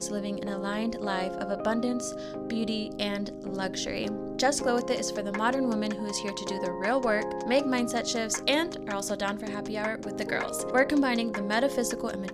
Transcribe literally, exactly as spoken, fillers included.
living an aligned life of abundance, beauty, and luxury. Just Glow With It is for the modern woman who is here to do the real work, make mindset shifts, and are also down for happy hour with the girls. We're combining the metaphysical and